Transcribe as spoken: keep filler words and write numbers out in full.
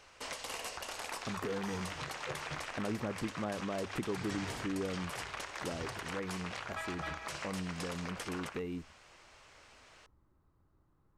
I'm going in, and I use my big, my my tickle abilities to um like rain acid on them until they